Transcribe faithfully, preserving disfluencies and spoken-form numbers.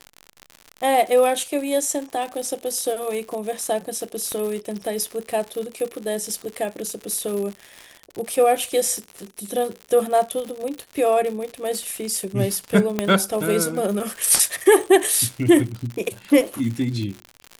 É, eu acho que eu ia sentar com essa pessoa e conversar com essa pessoa e tentar explicar tudo que eu pudesse explicar para essa pessoa. O que eu acho que ia se tra- tornar tudo muito pior e muito mais difícil, mas pelo menos talvez humano. Entendi.